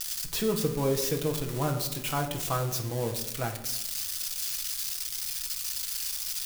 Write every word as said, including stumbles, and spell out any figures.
Two of the boys set off at once to try to find some more of the flax.